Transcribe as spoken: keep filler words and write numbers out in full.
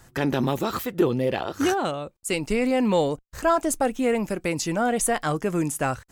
Kan dan maar wag vir donderdag. Ja, Centurion Mall, gratis parkering vir pensionaarsse elke Woensdag.